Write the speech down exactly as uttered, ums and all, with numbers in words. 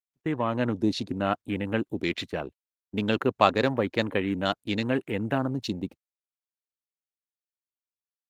നേരത്തെ വാങ്ങാൻ ഉദ്ദേശിക്കുന്ന ഇനങ്ങൾ ഉപേക്ഷിച്ചാൽ, നിങ്ങൾക്ക് പകരം വയ്ക്കാൻ കഴിയുന്ന ഇനങ്ങൾ എന്താണെന്ന് ചിന്തിക്കുക.